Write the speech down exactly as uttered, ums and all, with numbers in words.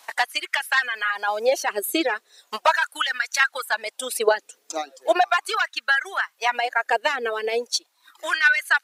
Akasirika sana na anaonyesha hasira mpaka kule Machakos ametusi watu. Umepatiwa kibarua ya maeka kadhaa na wananchi. Unaweza